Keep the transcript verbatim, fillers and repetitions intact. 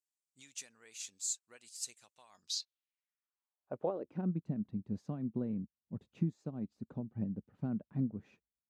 new generations ready to take up arms. And while it can be tempting to assign blame or to choose sides to comprehend the profound anguish